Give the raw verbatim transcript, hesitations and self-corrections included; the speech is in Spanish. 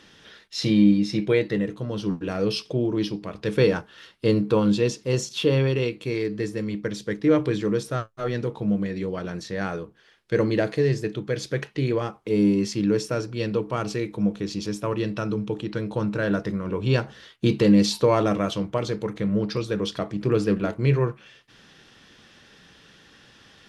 sí, sí puede tener como su lado oscuro y su parte fea. Entonces es chévere que desde mi perspectiva, pues yo lo estaba viendo como medio balanceado. Pero mira que desde tu perspectiva, eh, sí lo estás viendo, parce, como que sí se está orientando un poquito en contra de la tecnología. Y tenés toda la razón, parce, porque muchos de los capítulos de Black Mirror